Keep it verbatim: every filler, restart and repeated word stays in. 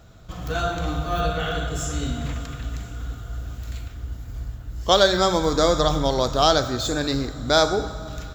باب من قال بعد التسليم. قال الإمام أبو داود رحمه الله تعالى في سننه: باب